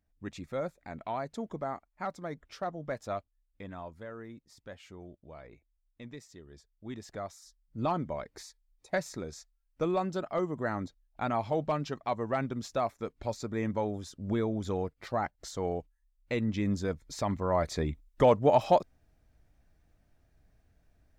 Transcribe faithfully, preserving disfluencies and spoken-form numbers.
Richie Firth and I talk about how to make travel better in our very special way. In this series, we discuss Lime bikes, Teslas, the London Overground, and a whole bunch of other random stuff that possibly involves wheels or tracks or engines of some variety. God, what a hot...